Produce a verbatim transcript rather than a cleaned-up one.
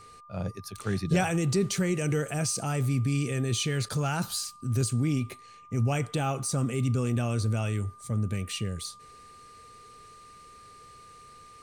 Uh, it's a crazy day. Yeah, and it did trade under S I V B, and as shares collapsed this week, it wiped out some eighty billion dollars of value from the bank shares.